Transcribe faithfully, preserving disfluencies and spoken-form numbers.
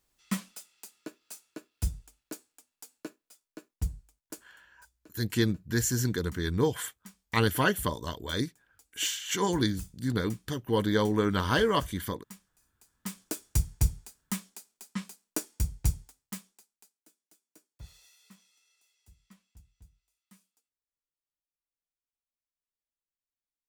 Thinking this isn't going to be enough. And if I felt that way, surely, you know, Pep Guardiola in a hierarchy felt it.